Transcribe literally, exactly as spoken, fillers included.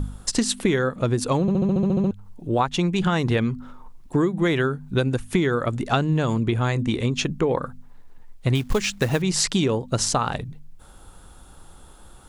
His fear of his own watching behind him grew greater than the fear of the unknown behind the ancient door, and he pushed the heavy skeel aside.